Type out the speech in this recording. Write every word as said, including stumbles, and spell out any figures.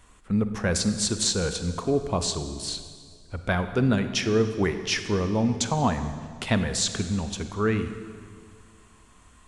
from the presence of certain corpuscles, about the nature of which for a long time chemists could not agree.